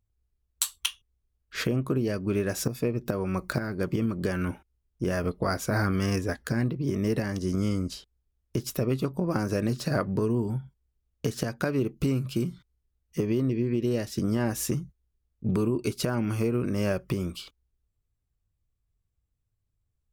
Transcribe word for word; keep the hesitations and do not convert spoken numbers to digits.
Shenkuru yaguriire Safa ebitabo mukaaga by'emigano yabikwasa aha meeza kandi biine erangi nyingi. Ekitabo eky'okubanza n'ekya buru, ekya kabiri pinki, ebindi bibiri eya kinyaatsi, buru ekya muheru n'eya pinki.